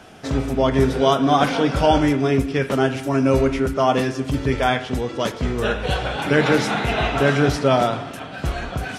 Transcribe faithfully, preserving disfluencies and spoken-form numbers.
School football games a lot, and they'll actually call me Lane Kiffin. I just want to know what your thought is, if you think I actually look like you, or they're just, they're just, uh,